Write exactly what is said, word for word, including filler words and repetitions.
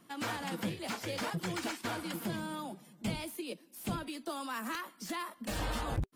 A maravilha chega com disposição. Desce, sobe, toma rajadão.